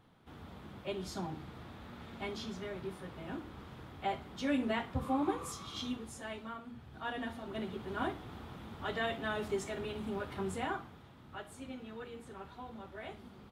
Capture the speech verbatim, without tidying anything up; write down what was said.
any song. And she's very different now. At, during that performance, she would say, Mum, I don't know if I'm going to hit the note. I don't know if there's going to be anything that comes out. I'd sit in the audience and I'd hold my breath.